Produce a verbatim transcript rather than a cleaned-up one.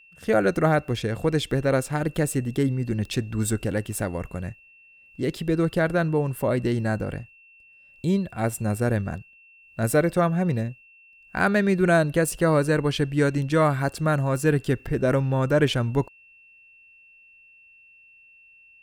خیالت راحت باشه، خودش بهتر از هر کسی دیگه ای میدونه چه دوز و کلکی سوار کنه. یکی به دو کردن با اون فایده ای نداره. این از نظر من. نظر تو هم همینه؟ همه میدونن کسی که حاضر باشه بیاد اینجا حتما حاضره که پدر و مادرش هم بک